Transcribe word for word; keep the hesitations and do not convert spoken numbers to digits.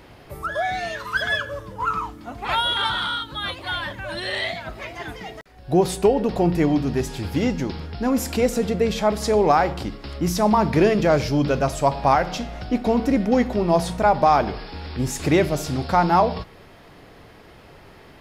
Gostou do conteúdo deste vídeo? Não esqueça de deixar o seu like. Isso é uma grande ajuda da sua parte e contribui com o nosso trabalho. Inscreva-se no canal